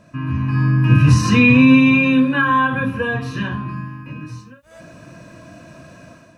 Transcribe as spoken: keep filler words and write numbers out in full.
If you see my reflection